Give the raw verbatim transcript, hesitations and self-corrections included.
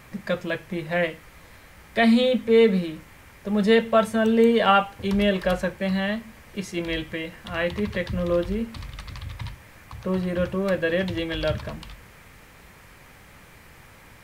दिक्कत लगती है कहीं पे भी तो मुझे पर्सनली आप ईमेल कर सकते हैं इस ईमेल पे I T technology to zero two at the rate ji mail dot com.